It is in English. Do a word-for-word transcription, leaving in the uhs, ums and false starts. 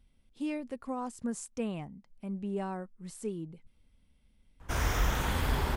Here the cross must stand and be our rede.